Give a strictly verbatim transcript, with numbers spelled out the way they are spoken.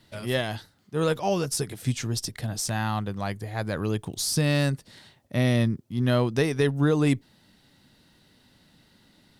stuff. Yeah. They were like, oh, that's like a futuristic kind of sound. And like they had that really cool synth. And, you know, they, they really